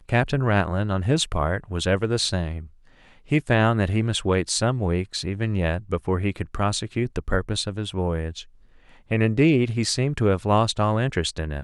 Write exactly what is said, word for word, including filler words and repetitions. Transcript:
Captain Ratlin, on his part, was ever the same. He found that he must wait some weeks even yet before he could prosecute the purpose of his voyage, and indeed he seemed to have lost all interest in it.